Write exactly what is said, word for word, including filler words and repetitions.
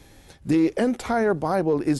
The entire Bible is